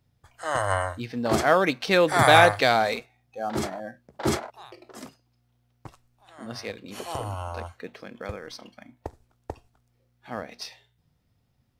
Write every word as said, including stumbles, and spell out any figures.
Even though I already killed the bad guy down there. Unless he had an evil twin, like a good twin brother or something. Alright.